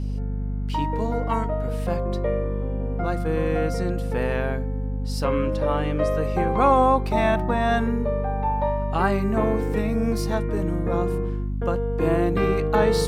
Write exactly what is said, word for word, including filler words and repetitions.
People aren't perfect, life isn't fair. Sometimes the hero can't win. I know things have been rough, but Benny, I